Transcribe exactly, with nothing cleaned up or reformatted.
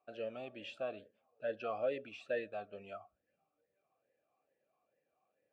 مجامع بیشتری در جاهای بیشتری در دنیا